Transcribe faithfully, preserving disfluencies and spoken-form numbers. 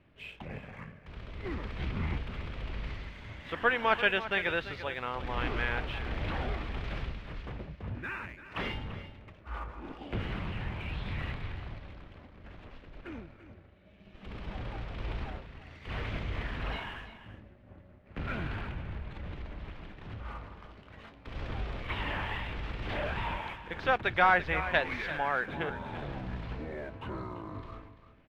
So pretty much I just think of this as like an online match. Except the guys ain't that smart.